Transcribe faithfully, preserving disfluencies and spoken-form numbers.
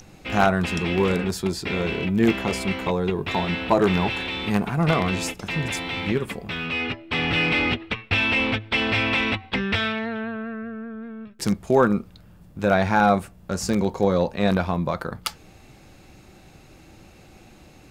patterns of the wood. This was a new custom color that we're calling Buttermilk, and I don't know, I just I think it's beautiful. It's important that I have a single coil and a humbucker.